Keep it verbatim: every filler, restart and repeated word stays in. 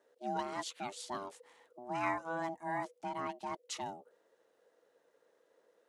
You ask yourself, where on earth did I get to?